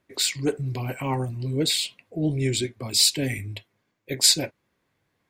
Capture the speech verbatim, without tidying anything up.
Written by Aaron Lewis, all music by Staind, except